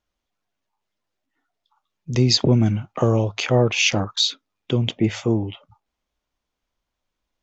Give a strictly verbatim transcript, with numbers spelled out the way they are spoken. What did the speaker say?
These women are all card sharks, don't be fooled.